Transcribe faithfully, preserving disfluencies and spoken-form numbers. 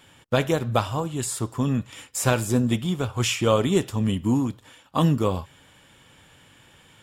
و اگر بهای سکون سرزندگی و هوشیاری تو می بود، آنگاه